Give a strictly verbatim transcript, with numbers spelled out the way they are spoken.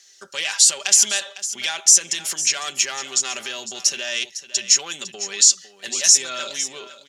But yeah, so Estimate, we got sent in from John. John was not available today to join the boys. And the estimate that we will...